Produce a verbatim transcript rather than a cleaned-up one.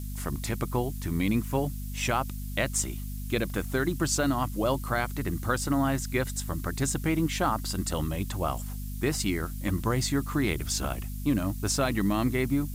From typical to meaningful, shop Etsy. Get up to thirty percent off well-crafted and personalized gifts from participating shops until May twelfth. This year, embrace your creative side. You know, the side your mom gave you.